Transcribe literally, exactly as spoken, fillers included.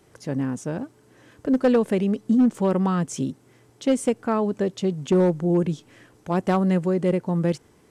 acționează, pentru că le oferim informații. Ce se caută, ce joburi, poate au nevoie de reconversiune.